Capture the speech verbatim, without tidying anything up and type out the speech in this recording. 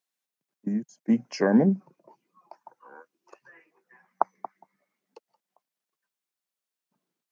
Do you speak German?